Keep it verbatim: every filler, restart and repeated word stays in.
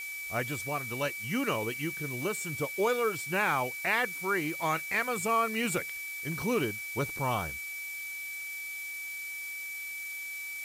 I just wanted to let you know that you can listen to Oilers Now ad-free on Amazon Music, included with Prime.